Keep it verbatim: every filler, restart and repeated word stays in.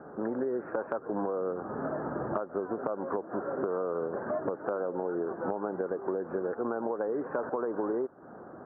Milie și așa cum ați văzut, am propus păstrarea unui moment de reculegere în memoria ei și a colegului ei.